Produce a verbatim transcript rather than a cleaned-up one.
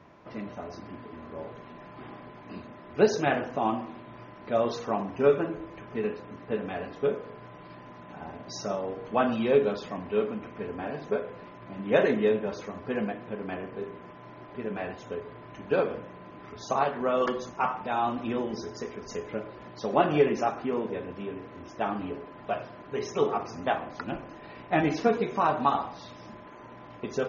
ten thousand people enrolled. This marathon goes from Durban to Pietermaritzburg. Uh, so one year goes from Durban to Pietermaritzburg, and the other year goes from Pietermaritzburg, Pietermaritzburg to Durban. Through side roads, up, down, hills, et cetera, et cetera. So one year is uphill, the other year is downhill. But there's still ups and downs, you know. And it's fifty-five miles. It's a